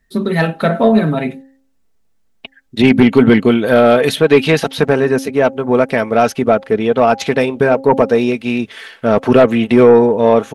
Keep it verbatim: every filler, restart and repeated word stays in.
तो कोई हेल्प कर पाओगे हमारी? जी बिल्कुल बिल्कुल। अ, इसमें देखिए, सबसे पहले जैसे कि आपने बोला कैमरास की बात करी है, तो आज के टाइम पे आपको पता ही है कि अ, पूरा वीडियो और